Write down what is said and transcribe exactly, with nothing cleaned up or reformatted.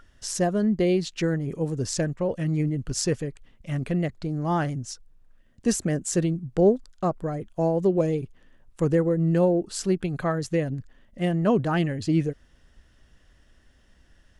seven days' journey over the Central and Union Pacific and connecting lines. This meant sitting bolt upright all the way, for there were no sleeping cars then, and no diners either.